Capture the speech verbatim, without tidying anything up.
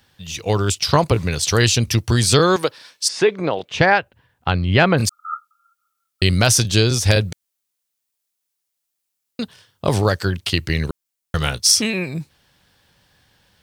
orders Trump administration to preserve Signal chat on Yemen. The messages had been of record-keeping requirements. Hmm.